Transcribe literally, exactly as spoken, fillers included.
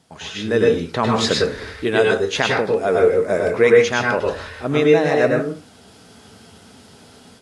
Lily Thompson, you know, the Chapel, uh, uh, Greg Chapel. I mean, they had a